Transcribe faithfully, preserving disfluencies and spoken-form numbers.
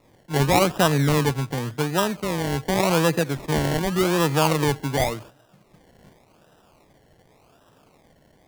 Well, God was telling me many different things. But one thing, the thing I want to look at this morning, I'm going to be a little vulnerable with you guys.